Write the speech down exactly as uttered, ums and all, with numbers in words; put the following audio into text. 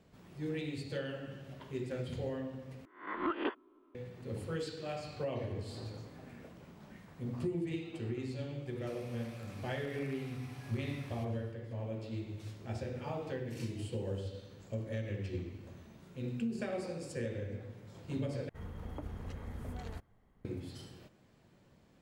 During his term, he transformed to a first-class province, improving tourism development and pioneering wind power technology as an alternative source of energy. In two thousand seven, he was an